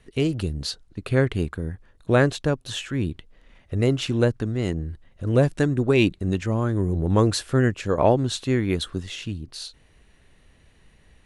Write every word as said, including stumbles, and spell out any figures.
Agins, the caretaker, glanced up the street, and then she let them in, and left them to wait in the drawing-room amongst furniture all mysterious with sheets.